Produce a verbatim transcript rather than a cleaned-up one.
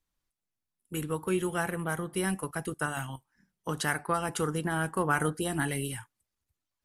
Bilboko hirugarren barrutian kokatuta dago, Otxarkoaga-Txurdinagako barrutian alegia.